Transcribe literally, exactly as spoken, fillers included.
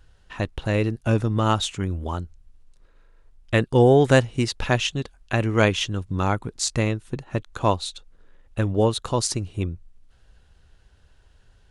had played an overmastering one, and all that his passionate adoration of Margaret Stanforth had cost, and was costing him.